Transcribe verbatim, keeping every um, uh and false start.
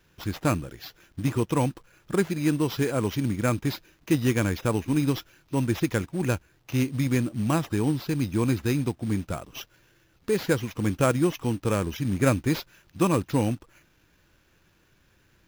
estándares, dijo Trump, refiriéndose a los inmigrantes que llegan a Estados Unidos, donde se calcula que viven más de once millones de indocumentados. Pese a sus comentarios contra los inmigrantes, Donald Trump